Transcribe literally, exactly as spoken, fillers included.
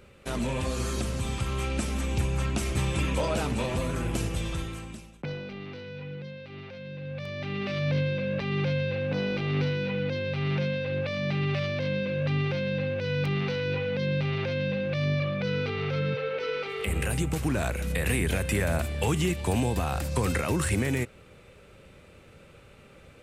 Amor, por amor. En Radio Popular, Herri Ratia, Oye Cómo Va, con Raúl Jiménez.